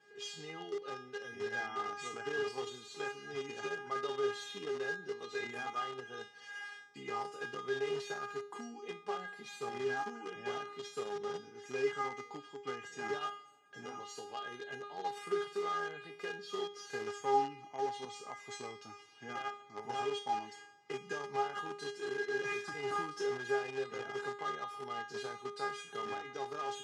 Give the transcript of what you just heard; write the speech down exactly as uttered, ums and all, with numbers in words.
sneeuw en, en ja, het beeld was het slecht niet. Ja. Maar dat we C N N, dat was een van ja. de weinige die had, en dat we ineens zagen koe in Pakistan. Ja. Koe in ja. Pakistan. Hè? Het leger had de kop gepleegd, ja. ja. En, dat ja. was toch wel even, en alle vluchten waren gecanceld. Telefoon, alles was afgesloten. Ja, ja. dat was ja. heel spannend. Ik dacht, maar goed, het, uh, het ging goed en we, zijn, uh, we ja. hebben de campagne afgemaakt en zijn goed thuisgekomen. Maar ik dacht wel, als